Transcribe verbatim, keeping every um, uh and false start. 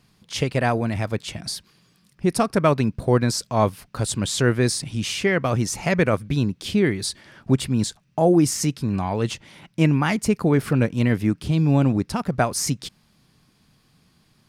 Check it out when I have a chance. He talked about the importance of customer service. He shared about his habit of being curious, which means always seeking knowledge. And my takeaway from the interview came when we talk about seeking